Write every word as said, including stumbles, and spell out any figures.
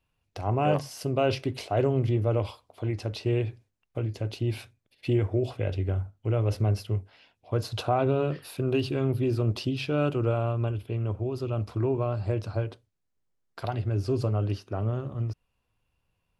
Ja, Damals zum Beispiel Kleidung, die war doch qualitativ, qualitativ viel hochwertiger, oder? Was meinst du? Heutzutage finde ich irgendwie so ein T-Shirt oder meinetwegen eine Hose oder ein Pullover hält halt gar nicht mehr so sonderlich lange und